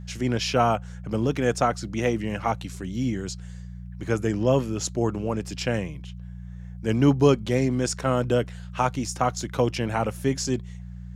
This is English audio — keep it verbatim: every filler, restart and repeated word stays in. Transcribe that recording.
Shavina Shah have been looking at toxic behavior in hockey for years because they love the sport and wanted to change. Their new book, Game Misconduct, Hockey's Toxic Culture and How to Fix It,